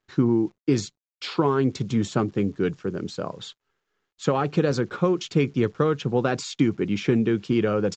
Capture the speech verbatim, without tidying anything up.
who is trying to do something good for themselves. So I could, as a coach, take the approach of, well, that's stupid. You shouldn't do keto. That's